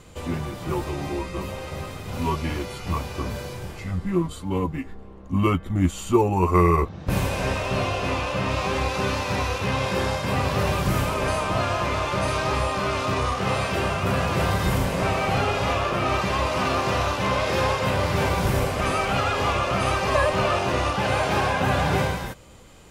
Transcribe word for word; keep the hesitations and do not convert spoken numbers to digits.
Bloody extractor. Champion Slabby. Let me solo her.